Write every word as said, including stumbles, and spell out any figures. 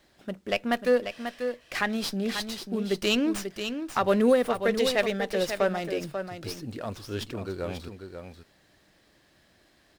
Mit Black Metal, mit Black Metal kann ich nicht, kann ich nicht unbedingt, unbedingt, aber nur einfach aber British Heavy Metal ist voll mein Ding. Du bist in die andere Richtung gegangen.